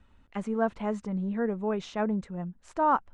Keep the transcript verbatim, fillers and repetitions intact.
As he left Hesdin he heard a voice shouting to him, "Stop!